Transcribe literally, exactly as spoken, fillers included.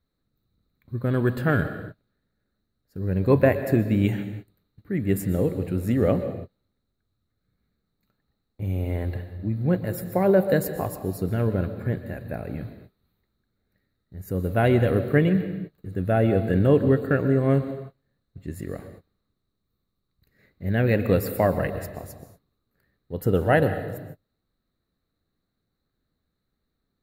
we're going to return. So we're going to go back to the previous node, which was zero. And we went as far left as possible, so now we're going to print that value. And so the value that we're printing is the value of the node we're currently on, which is zero. And now we got to go as far right as possible. Well, to the right of